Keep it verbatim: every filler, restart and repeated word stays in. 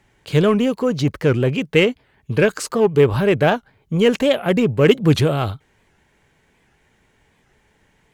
ᱠᱷᱮᱞᱳᱰᱤᱭᱟᱹ ᱠᱚ ᱡᱤᱛᱠᱟᱹᱨ ᱞᱟᱹᱜᱤᱫ ᱛᱮ ᱰᱨᱟᱜᱽᱥ ᱠᱚ ᱵᱮᱣᱦᱟᱨ ᱮᱫᱟ ᱧᱮᱞᱛᱮ ᱟᱹᱰᱤ ᱵᱟᱹᱲᱤᱡ ᱵᱩᱡᱷᱟᱹᱜᱼᱟ ᱾